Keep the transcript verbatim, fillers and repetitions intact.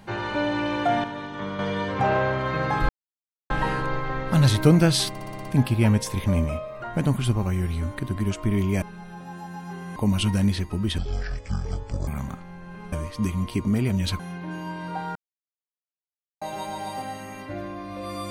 Αναζητώντας την κυρία με τη στριχνίνη, με τον Χρήστο Παπαγεωργίου και τον κύριο Σπύριο Ηλιάδη, ακόμα ζωντανή εκπομπή σε πρόγραμμα, δηλαδή στην τεχνική επιμέλεια μιας